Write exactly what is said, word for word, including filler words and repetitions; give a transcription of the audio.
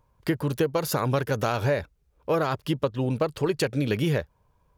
کہ کُرتے پر سامبھر کا داغ ہے اور آپ کی پتلون پر تھوڑی چٹنی لگی ہے۔